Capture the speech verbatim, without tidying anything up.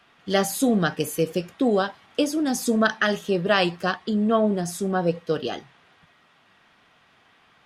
La suma que se efectúa es una suma algebraica y no una suma vectorial.